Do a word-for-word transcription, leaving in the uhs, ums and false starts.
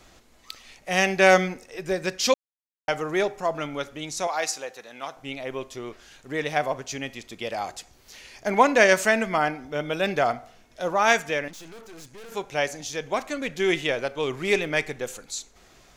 And um, the, the children have a real problem with being so isolated and not being able to really have opportunities to get out. And one day a friend of mine, uh, Melinda, arrived there and she looked at this beautiful place and she said, what can we do here that will really make a difference?